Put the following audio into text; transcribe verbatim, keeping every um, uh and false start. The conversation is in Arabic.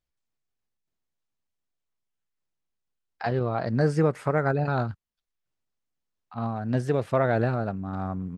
ايوه الناس دي بتفرج عليها. اه الناس دي بتفرج عليها لما